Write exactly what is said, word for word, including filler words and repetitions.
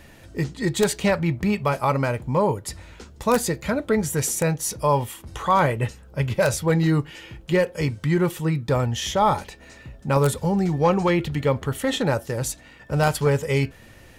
It, it just can't be beat by automatic modes. Plus, it kind of brings this sense of pride, I guess, when you get a beautifully done shot. Now, there's only one way to become proficient at this, and that's with a